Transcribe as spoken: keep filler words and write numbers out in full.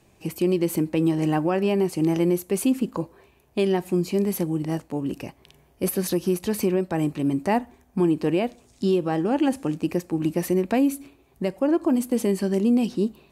gestión y desempeño de la Guardia Nacional en específico, en la función de seguridad pública. Estos registros sirven para implementar, monitorear y evaluar las políticas públicas en el país. De acuerdo con este censo del INEGI,